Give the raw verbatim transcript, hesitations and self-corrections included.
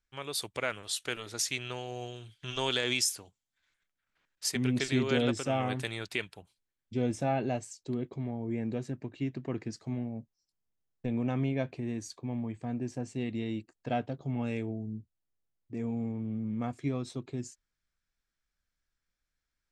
llama Los Sopranos, pero esa sí no, no la he visto. Siempre he Mm, sí, querido yo verla, pero no he esa, tenido tiempo. yo esa la estuve como viendo hace poquito porque es como, tengo una amiga que es como muy fan de esa serie y trata como de un, de un mafioso que es